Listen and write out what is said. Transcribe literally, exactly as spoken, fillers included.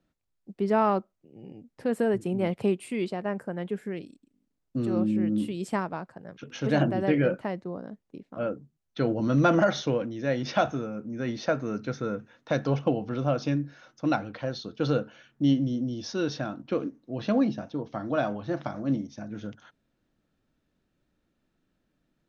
比较嗯特色的景点可以去一下，但可能就是就是去一下吧，可能不想待在人太多的地方。呃，就我们慢慢说，你这一下子你这一下子就是太多了，我不知道先从哪个开始。就是你你你是想就我先问一下，就反过来我先反问你一下，就是